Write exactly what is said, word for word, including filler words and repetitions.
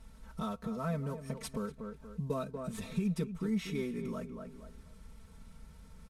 because uh, I am no expert, but they depreciated like